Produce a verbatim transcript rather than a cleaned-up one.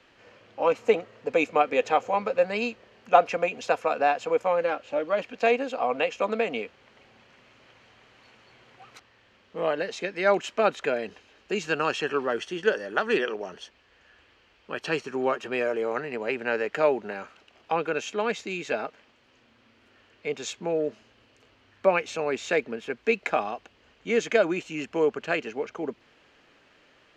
I think the beef might be a tough one, but then they eat luncheon meat and stuff like that, so we'll find out. So roast potatoes are next on the menu. Right, let's get the old spuds going. These are the nice little roasties. Look, they're lovely little ones. Well, they tasted all right to me earlier on anyway, even though they're cold now. I'm going to slice these up into small bite-sized segments of big carp. Years ago we used to use boiled potatoes, what's called a